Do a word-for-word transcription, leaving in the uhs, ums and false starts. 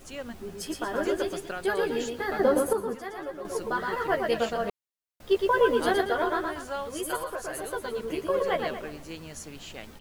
проведения совещаний.